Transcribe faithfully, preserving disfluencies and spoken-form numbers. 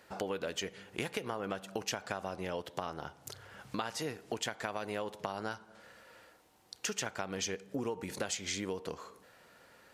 povedať, že jaké máme mať očakávania od Pána. Máte očakávania od Pána? Čo čakáme, že urobí v našich životoch?